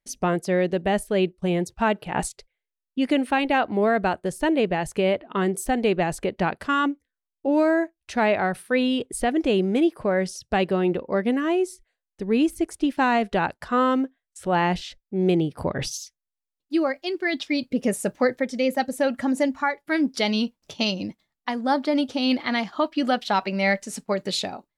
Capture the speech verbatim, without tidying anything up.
sponsor the Best Laid Plans podcast. You can find out more about the Sunday Basket on sunday basket dot com or try our free seven-day mini course by going to organize three sixty-five dot com slash mini course. You are in for a treat because support for today's episode comes in part from Jenni Kayne. I love Jenni Kayne and I hope you love shopping there to support the show.